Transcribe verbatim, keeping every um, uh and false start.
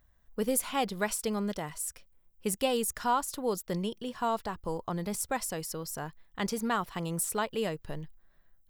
With his head resting on the desk, his gaze cast towards the neatly halved apple on an espresso saucer and his mouth hanging slightly open,